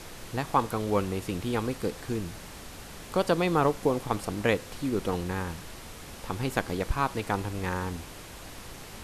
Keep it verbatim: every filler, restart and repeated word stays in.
และความกังวลในสิ่งที่ยังไม่เกิดขึ้นก็จะไม่มารบกวนความสำเร็จที่อยู่ตรงหน้าทำให้ศักยภาพในการทำงาน